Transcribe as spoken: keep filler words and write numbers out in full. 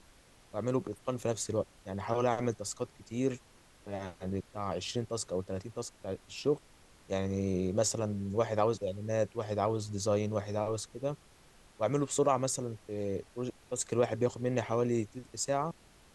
واعمله باتقان في نفس الوقت. يعني احاول اعمل تاسكات كتير، يعني بتاع عشرين تاسك او ثلاثين تاسك بتاع الشغل. يعني مثلا واحد عاوز اعلانات، واحد عاوز ديزاين، واحد عاوز كده، واعمله بسرعه. مثلا في بروجكت التاسك الواحد بياخد مني حوالي تلت ساعه،